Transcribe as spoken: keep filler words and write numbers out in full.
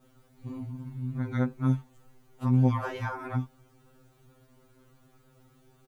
มันก็เนาะทำหมดหลายอย่างเนาะ